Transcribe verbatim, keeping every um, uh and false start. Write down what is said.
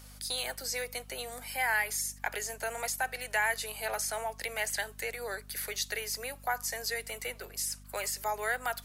quinhentos e oitenta e um reais, apresentando uma estabilidade em relação ao trimestre anterior, que foi de três mil quatrocentos e oitenta e dois. Com esse valor, Mato